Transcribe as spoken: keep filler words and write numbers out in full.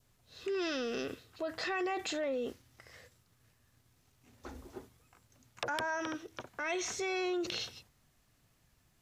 Hmm, what kind of drink? Um, I think